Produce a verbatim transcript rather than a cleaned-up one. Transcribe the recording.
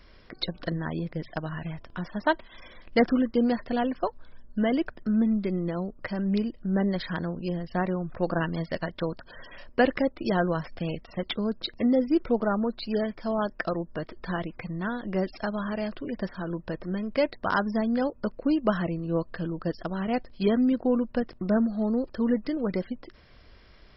ጭብጥና የገጸ ባህሪያት አሳሳል ለትውልድ የሚያስተላልፈው መልእክት ምንድነው ከሚል መነሻ ነው የዛሬውን ፕሮግራም ያዘጋጀሁት። በርከት ያሉ አስተያየት ሰጪዎች እነዚህ ፕሮግራሞች የተዋቀሩበት ታሪክና ገጸ ባህሪያቱ የተሳሉበት መንገድ በአብዛኛው እኩይ ባህሪን የወከሉ ገጸ ባህሪያት የሚጎሉበት በመሆኑ ትውልድን ወደፊት